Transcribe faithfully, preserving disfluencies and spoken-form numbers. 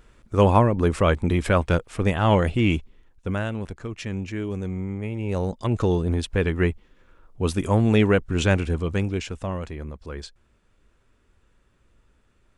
Though horribly frightened, he felt that for the hour he, the man with the Cochin Jew and the menial uncle in his pedigree, was the only representative of English authority in the place.